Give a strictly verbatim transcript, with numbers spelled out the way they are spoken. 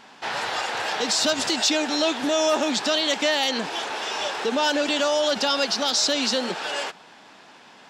It's substitute Luke Moore who's done it again. The man who did all the damage last season.